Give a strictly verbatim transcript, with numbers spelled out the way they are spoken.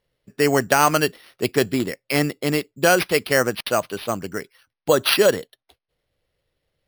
they were dominant, they could be there. And and it does take care of itself to some degree. But should it?